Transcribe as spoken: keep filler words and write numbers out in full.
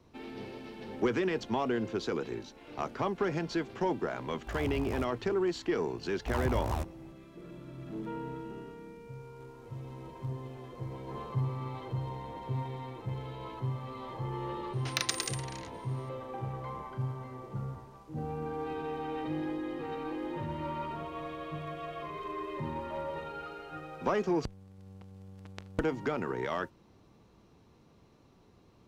Within its modern facilities, a comprehensive program of training in artillery skills is carried on. Vital of gunnery are